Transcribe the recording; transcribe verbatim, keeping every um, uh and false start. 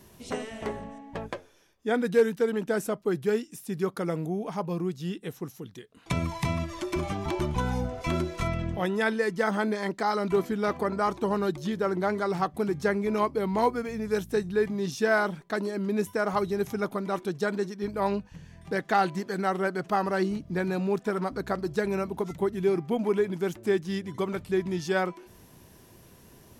yanda jeeri tari ta sappo e joyi studio Kalangu habaruji e fulfulde on nyalle e jam hande en kalando filla ko darto hono jiidal gangal hakkunde janginobe mawbe be université de leydi Niger kany e ministère hawjene filla ko darto jandeji din don be kaldibe narrebe pamrayi ndene murtere mabbe kambe janginobe ko be koji lewru bombo le université ji di gomnati leydi Niger